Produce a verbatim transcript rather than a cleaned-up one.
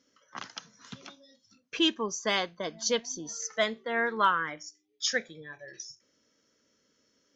People said that gypsies spent their lives tricking others.